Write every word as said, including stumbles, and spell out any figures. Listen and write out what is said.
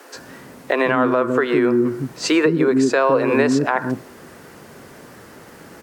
and in our love for you, see that you excel in this act